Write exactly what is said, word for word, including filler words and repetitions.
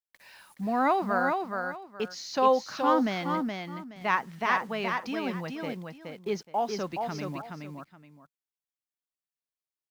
Moreover, Moreover it's so it's common, so common that that, that way that of dealing, way of with, dealing it with it is also becoming, also becoming more. Becoming more